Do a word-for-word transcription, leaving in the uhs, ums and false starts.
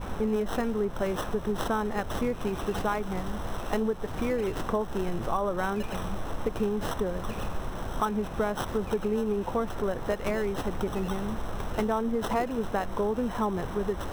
in the assembly place with his son Apsyrtus beside him, and with the furious Colchians all around him, the king stood. On his breast was the gleaming corselet that Ares had given him, and on his head was that golden helmet with its